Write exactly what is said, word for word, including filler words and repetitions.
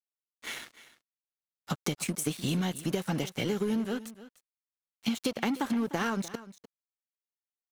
Ob der Typ sich jemals wieder von der Stelle rühren wird? Er steht einfach nur da und...